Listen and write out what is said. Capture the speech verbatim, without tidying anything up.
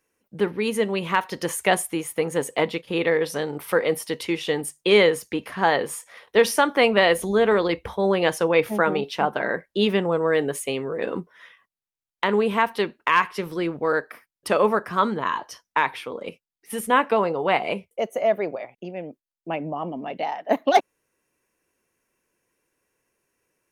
the reason we have to discuss these things as educators and for institutions is because there's something that is literally pulling us away from mm-hmm. each other, even when we're in the same room. And we have to actively work to overcome that, actually, because it's not going away. It's everywhere. Even my mom and my dad. like